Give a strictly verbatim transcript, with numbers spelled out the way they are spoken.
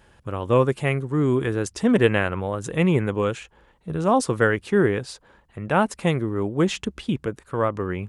But although the kangaroo is as timid an animal as any in the bush, it is also very curious, and Dot's kangaroo wished to peep at the corroboree.